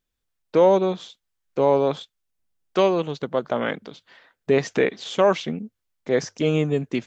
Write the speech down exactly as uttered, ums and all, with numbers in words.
Todos, todos, todos los departamentos. Desde sourcing, que es quien identifica